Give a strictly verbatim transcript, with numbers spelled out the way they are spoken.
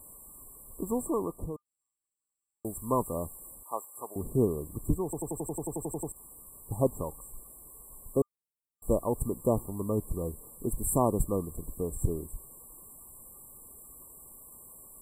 There's also a recurring mother has trouble hearing, which is also the hedgehogs. Their ultimate death on the motorway is the saddest moment of the first series.